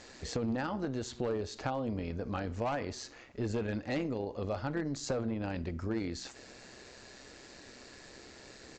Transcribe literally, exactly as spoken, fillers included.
So now the display is telling me that my vise is at an angle of one hundred seventy-nine degrees.